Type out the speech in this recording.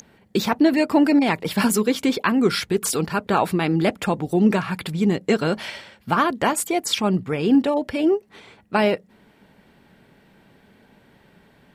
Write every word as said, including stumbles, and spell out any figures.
Ich habe eine Wirkung gemerkt. Ich war so richtig angespitzt und habe da auf meinem Laptop rumgehackt wie eine Irre. War das jetzt schon Brain Doping? Weil